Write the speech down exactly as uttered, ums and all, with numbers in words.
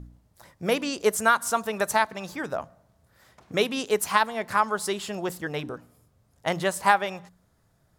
Maybe it's not something that's happening here, though. Maybe it's having a conversation with your neighbor and just having